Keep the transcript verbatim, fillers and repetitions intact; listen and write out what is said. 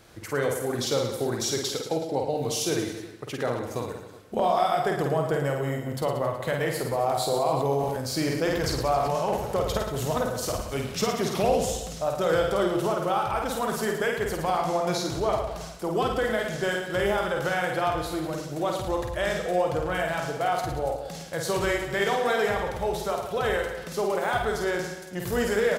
Trail forty-seven forty-six to Oklahoma City. What you got on the Thunder? Well, I think the one thing that we, we talk about, can they survive? So I'll go and see if they can survive. Well, oh, I thought Chuck was running or something. Chuck is close. I thought, I thought he was running, but I, I just want to see if they can survive on this as well. The one thing that, that they have an advantage, obviously, when Westbrook and or Durant have the basketball, and so they, they don't really have a post-up player. So what happens is you freeze it in.